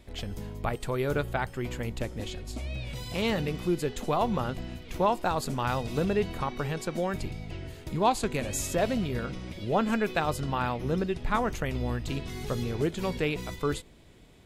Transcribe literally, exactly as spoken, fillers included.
by Toyota factory-trained technicians, and includes a twelve month, twelve thousand mile limited comprehensive warranty. You also get a seven year, one hundred thousand mile limited powertrain warranty from the original date of first